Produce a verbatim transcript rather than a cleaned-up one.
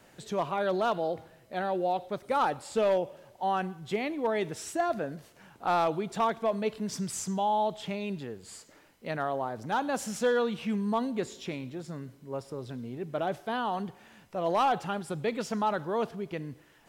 to a higher level in our walk with God. So on January the seventh, uh, we talked about making some small changes in our lives. Not necessarily humongous changes, unless those are needed, but I've found that a lot of times the biggest amount of growth we can